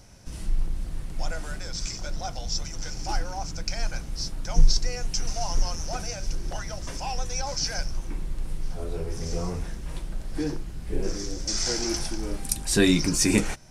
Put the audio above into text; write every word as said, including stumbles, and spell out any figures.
Whatever it is, keep it level so you can fire off the cannons. Don't stand too long on one end or you'll fall in the ocean. How's everything going? Good. Good. I'm trying to... Uh... So you can see